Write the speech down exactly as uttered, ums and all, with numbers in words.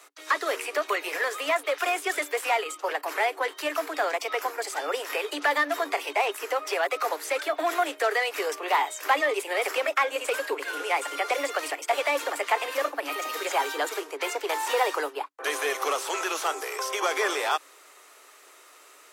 A tu éxito volvieron los días de precios especiales. Por la compra de cualquier computadora H P con procesador Intel y pagando con tarjeta Éxito, llévate como obsequio un monitor de veintidós pulgadas. Válido del diecinueve de septiembre al dieciséis de octubre. Unidades aplican términos y condiciones. Tarjeta Éxito Mastercard emitida por compañía de P S A, vigilado Superintendencia Financiera de Colombia. Desde el corazón de los Andes, Ibagué le ha...